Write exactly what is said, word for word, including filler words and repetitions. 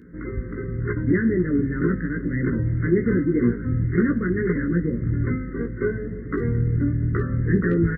Ya ne da wala makara to ai ba an ne to gide ma ana ba nan ga majo an ta ma